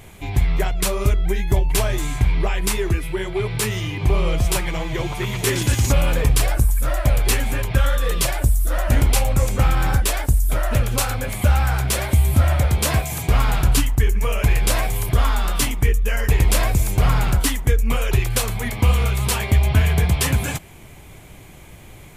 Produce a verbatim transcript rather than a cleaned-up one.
Got mud, we gon' play. Right here is where we'll be. Mud slinging on your T V. Is it muddy? Yes, sir. Is it dirty? Yes, sir. You wanna ride? Yes, sir. Then climb inside. Yes, sir. Let's ride. Keep it muddy. Let's ride. Keep it dirty. Let's ride. Keep it muddy, cause we mud slinging, baby. Is it?